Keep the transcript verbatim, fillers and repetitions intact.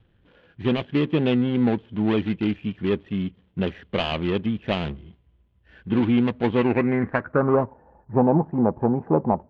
že na světě není moc důležitějších věcí než právě dýchání. Druhým pozoruhodným faktem je, že nemusíme přemýšlet nad